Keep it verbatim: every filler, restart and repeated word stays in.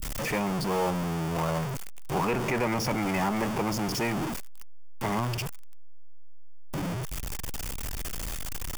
فيها نظام و... وغير كده مثلا يا عم انت مثلا سيب اه